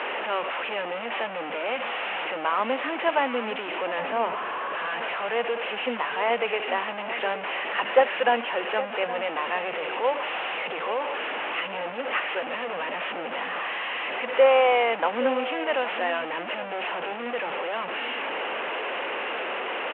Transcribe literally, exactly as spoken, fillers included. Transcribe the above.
구현을 했었는데 마음을 상처받는 일이 있고 나서 아, 절에도 대신 나가야 되겠다 하는 그런 갑작스러운 결정 때문에 나가게 됐고 그리고 당연히 각선을 하고 말았습니다. 그때 너무너무 힘들었어요. 남편도 저도 힘들었고요.